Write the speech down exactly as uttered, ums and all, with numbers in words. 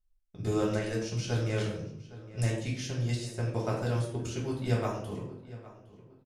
Byłem najlepszym szermierzem, najdzikszym jeźdźcem bohaterem stu przygód i awantur.